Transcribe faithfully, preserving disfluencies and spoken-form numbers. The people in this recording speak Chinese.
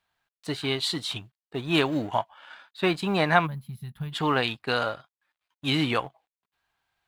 这些事情的业务、哦、所以今年他们其实推出了一个一日游，